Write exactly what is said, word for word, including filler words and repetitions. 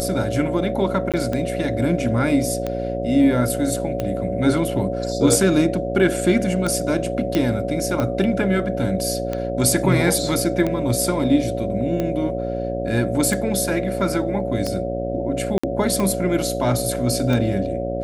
cidade. Eu não vou nem colocar presidente, porque é grande demais e as coisas complicam. Mas vamos supor, você é eleito prefeito de uma cidade pequena, tem, sei lá, trinta mil habitantes. Você conhece, Nossa. Você tem uma noção ali de todo mundo, é, você consegue fazer alguma coisa. Tipo, quais são os primeiros passos que você daria ali?